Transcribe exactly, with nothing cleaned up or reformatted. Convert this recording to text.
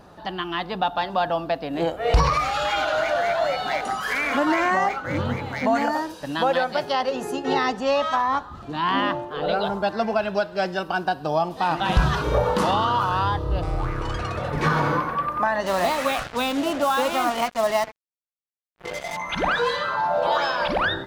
Tenang aja, bapaknya bawa dompet ini. Benar. Hmm. Benar. Tenang bawa dompet kayak ada isinya aja, Pak. Nah, ada dompet lo bukannya buat ganjel pantat doang, Pak. Oh, ada. Mana coba lihat? Eh, Wendy doain. Coba lihat, coba lihat.